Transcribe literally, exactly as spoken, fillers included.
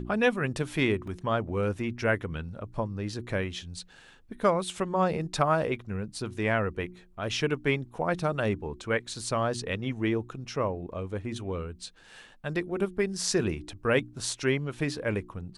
I never interfered with my worthy dragoman upon these occasions, because, from my entire ignorance of the Arabic, I should have been quite unable to exercise any real control over his words, and it would have been silly to break the stream of his eloquence